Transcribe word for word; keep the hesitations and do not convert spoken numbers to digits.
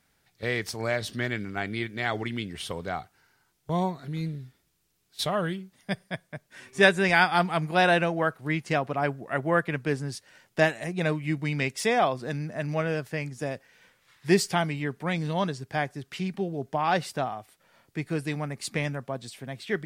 Hey, it's the last minute and I need it now. What do you mean you're sold out? Well, I mean, sorry. See, that's the thing. I, I'm I'm glad I don't work retail, but I, I work in a business that, you know, you we make sales. And, and one of the things that this time of year brings on is the fact that people will buy stuff because they want to expand their budgets for next year.